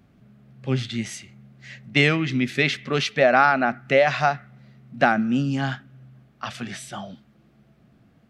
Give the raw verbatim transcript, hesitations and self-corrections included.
pois disse: Deus me fez prosperar na terra da minha aflição.